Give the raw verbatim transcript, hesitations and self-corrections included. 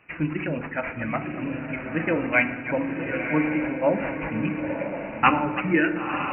einen Sicherungskasten gemacht, um die Versicherung reinzukommen, wollte ich so rausziehen. Aber auch hier